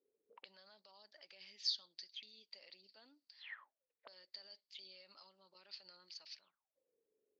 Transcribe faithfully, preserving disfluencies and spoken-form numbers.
إن أنا باقعد أجهّز شنطتي تقريبًا في تلات أيام أول ما باعرف إن أنا مسافرة.